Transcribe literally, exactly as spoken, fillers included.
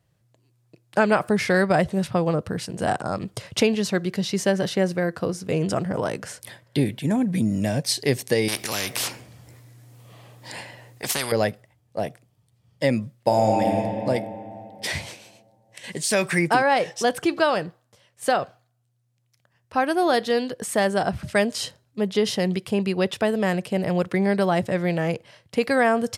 I'm not for sure, but I think that's probably one of the persons that um, changes her because she says that she has varicose veins on her legs. Dude, you know what'd be nuts if they like, if they were like, like embalming, like, it's so creepy. All right, let's keep going. So, part of the legend says that a French magician became bewitched by the mannequin and would bring her to life every night, take her around the